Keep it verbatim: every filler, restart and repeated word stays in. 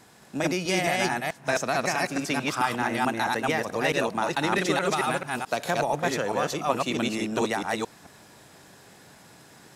ไม่ได้แย่นะแต่สถานการณ์จริงๆภายในมันอาจจะแย่กว่าตัวเลขที่ออกมาอันนี้ไม่ได้มีรัฐบาลนะแต่แค่บอกไม่เฉยว่าบางทีมันมีตัวอย่างอายุ